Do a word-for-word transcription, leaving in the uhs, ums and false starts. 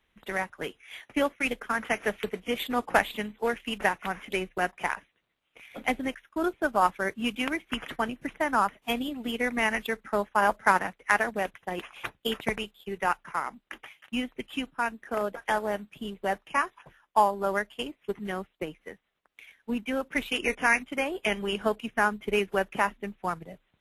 directly. Feel free to contact us with additional questions or feedback on today's webcast. As an exclusive offer, you do receive twenty percent off any Leader Manager Profile product at our website, H R D Q dot com. Use the coupon code L M P Webcast, all lowercase with no spaces. We do appreciate your time today, and we hope you found today's webcast informative.